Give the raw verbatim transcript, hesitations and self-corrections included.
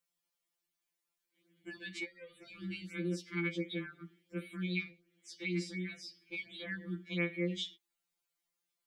The material that you need for this project are the free Space Ants and Camera package,